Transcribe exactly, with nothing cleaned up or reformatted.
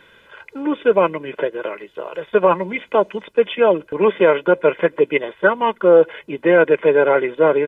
nu se va numi federalizare, se va numi statut special. Rusia își dă perfect de bine seama că ideea de federalizare